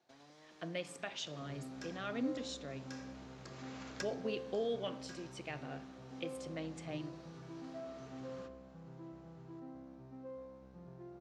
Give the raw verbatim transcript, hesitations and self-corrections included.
and they specialise in our industry. What we all want to do together is to maintain